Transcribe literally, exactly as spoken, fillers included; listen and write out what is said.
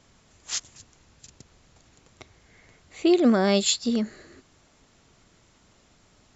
фильмы айч ди